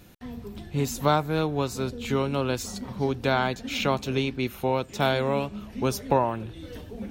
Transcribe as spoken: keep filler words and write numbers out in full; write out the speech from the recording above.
His father was a journalist who died shortly before Tyrrell was born.